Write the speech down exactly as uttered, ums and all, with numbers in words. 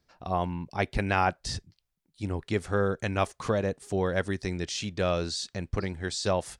Um, I cannot, you know, give her enough credit for everything that she does and putting herself